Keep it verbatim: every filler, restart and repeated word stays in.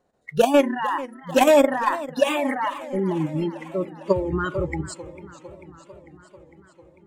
Guerra, guerra, guerra. El movimiento toma propulsión.